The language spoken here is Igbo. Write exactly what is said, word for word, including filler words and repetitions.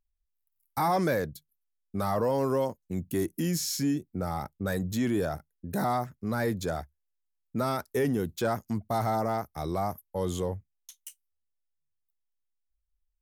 Ahmed na-arọ nrọ nke isi na Naịjirịa gaa Niger na-enyocha mpaghara ala ọzọ.